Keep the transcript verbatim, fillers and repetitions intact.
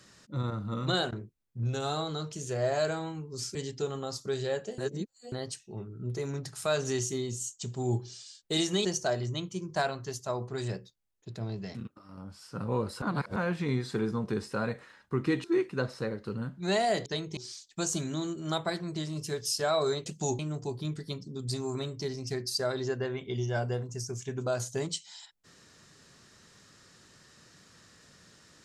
Aham. Mano, não, não quiseram, os que acreditou no nosso projeto, é ali, né? Tipo, não tem muito o que fazer se, se, tipo, eles nem testaram, eles nem tentaram testar o projeto, pra você ter uma ideia. Nossa, ô, sacanagem isso, eles não testarem. Porque de ver que dá certo, né? É, tá ente- tipo assim, no- na parte de inteligência artificial, eu, tipo, indo um pouquinho, porque do desenvolvimento de inteligência artificial, eles já devem, eles já devem ter sofrido bastante.